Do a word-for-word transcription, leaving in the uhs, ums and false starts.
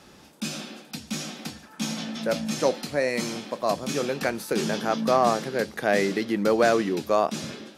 จะจบเพลงประกอบภาพยนตร์เรื่องกันสื่อนะครับก็ถ้าเกิดใครได้ยินแว่วๆอยู่ก็